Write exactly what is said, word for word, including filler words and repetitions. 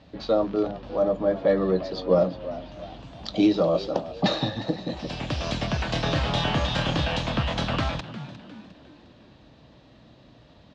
Example, one of my favorites as well. He's awesome.